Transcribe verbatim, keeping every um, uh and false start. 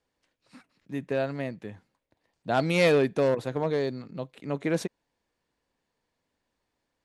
literalmente. Da miedo y todo. O sea, es como que no, no, qui- no quiero seguir.